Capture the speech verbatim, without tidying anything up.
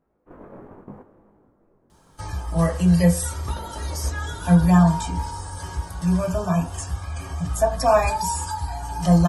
or in this around you. You are the light. And sometimes the light